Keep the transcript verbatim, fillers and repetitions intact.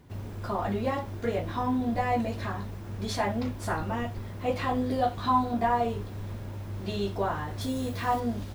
ขออนุญาตเปลี่ยนห้องได้ไหมคะดิฉันสามารถให้ท่านเลือกห้องได้ดีกว่าที่ท่าน